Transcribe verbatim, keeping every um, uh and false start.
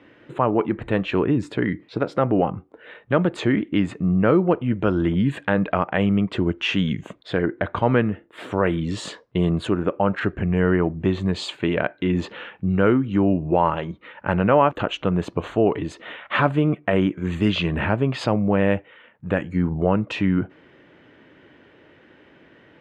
Find what your potential is too. So that's number one. Number two is know what you believe and are aiming to achieve. So a common phrase in sort of the entrepreneurial business sphere is know your why. And I know I've touched on this before, is having a vision, having somewhere that you want to